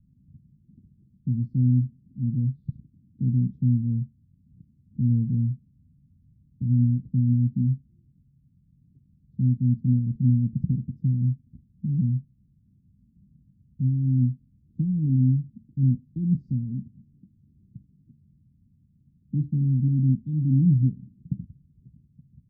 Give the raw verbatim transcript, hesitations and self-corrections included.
is the same, I guess. They didn't change the, the logo. Buy Nike, buy Nike. Same thing, tomato, tomato, potato, potato. You know. And finally, on the inside, this one was made in Indonesia.